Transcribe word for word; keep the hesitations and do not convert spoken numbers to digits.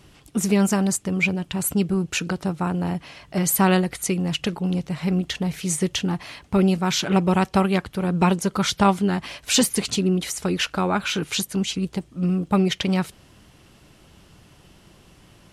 związane z tym, że na czas nie były przygotowane sale lekcyjne, szczególnie te chemiczne, fizyczne, ponieważ laboratoria, które bardzo kosztowne, wszyscy chcieli mieć w swoich szkołach, wszyscy musieli te pomieszczenia w